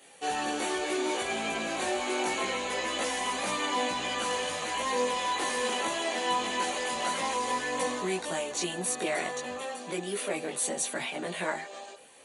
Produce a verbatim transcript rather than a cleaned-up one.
Replay Jean Spirit, the new fragrances for him and her.